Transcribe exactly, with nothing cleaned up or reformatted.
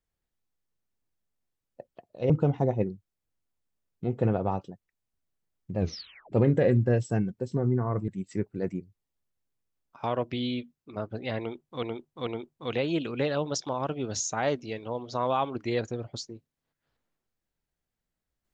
ايه كام حاجه حلوه، ممكن ابقى ابعت لك. بس طب انت انت استنى، بتسمع مين عربي جديد؟ سيبك من القديم. عربي ما ب- يعني قل- قل- قليل قليل أوي ما أسمع عربي، بس عادي يعني. هو مثلا عمرو دياب، تامر حسني.